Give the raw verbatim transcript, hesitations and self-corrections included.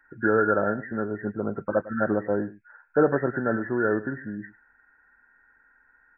biodegraden, sino es simplemente para tenerlas ahí. Pero pues al final de su vida útil sí,